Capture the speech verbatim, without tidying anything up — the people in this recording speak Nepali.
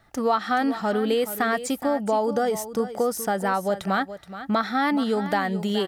सातवाहनहरूले साँचीको बौद्ध स्तूपको सजावटमा महान योगदान दिए।